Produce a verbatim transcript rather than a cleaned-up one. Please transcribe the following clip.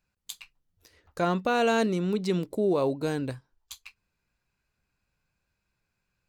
Kampala ni mji mkuu wa Uganda.